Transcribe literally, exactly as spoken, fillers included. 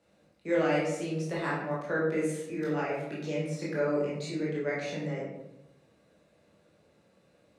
Your life seems to have more purpose. Your life begins to go into a direction that